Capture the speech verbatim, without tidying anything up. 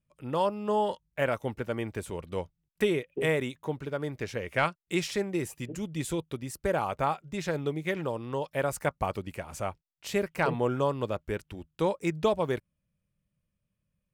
nonno era completamente sordo, te sì. eri completamente cieca e scendesti sì. giù di sotto disperata dicendomi che il nonno era scappato di casa. Cercammo sì. il nonno dappertutto e dopo aver